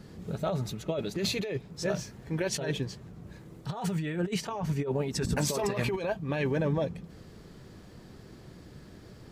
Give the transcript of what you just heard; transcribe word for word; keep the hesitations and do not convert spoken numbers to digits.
A thousand subscribers. Yes, you do. So, yes. Congratulations. So half of you, at least half of you, I want you to subscribe to him. And some lucky winner may win a mug.